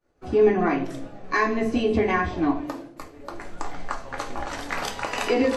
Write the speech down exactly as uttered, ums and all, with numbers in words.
Human rights. Amnesty International. It is